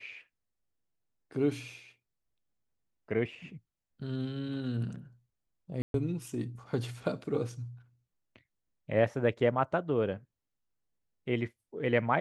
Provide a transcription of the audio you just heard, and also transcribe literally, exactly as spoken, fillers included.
Crush. Crush. Hum, ainda não sei. Pode ir pra próxima. Essa daqui é matadora. Ele, ele é mais